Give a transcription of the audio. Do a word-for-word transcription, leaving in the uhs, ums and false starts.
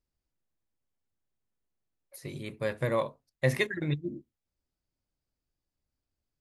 Sí, pues, pero es que también,